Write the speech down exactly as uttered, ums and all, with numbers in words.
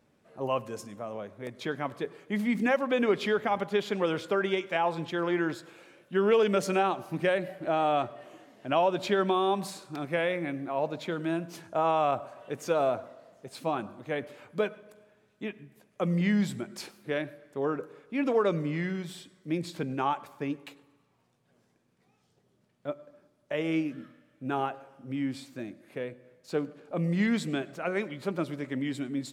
I love Disney, by the way. We had cheer competition. If you've never been to a cheer competition where there's thirty-eight thousand cheerleaders, you're really missing out, okay? Uh, and all the cheer moms, okay, and all the cheer men. Uh, it's uh, it's fun, okay? But you know, amusement, okay? The word, you know, the word amuse means to not think. Uh, a not muse think, okay? So amusement, I think we, sometimes we think amusement means